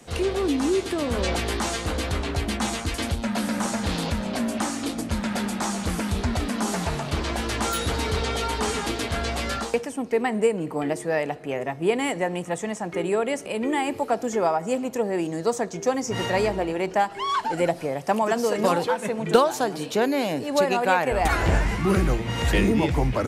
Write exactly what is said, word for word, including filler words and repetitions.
¡Qué bonito! Este es un tema endémico en la ciudad de Las Piedras. Viene de administraciones anteriores. En una época tú llevabas diez litros de vino y dos salchichones y te traías la libreta de Las Piedras. Estamos hablando de no hace mucho ¿Dos salchichones? Y bueno, habría que ver. Bueno, seguimos compartiendo.